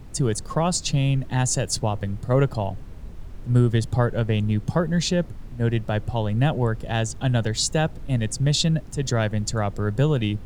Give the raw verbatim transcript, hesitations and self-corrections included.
to its cross-chain asset swapping protocol. The move is part of a new partnership noted by Poly Network as another step in its mission to drive interoperability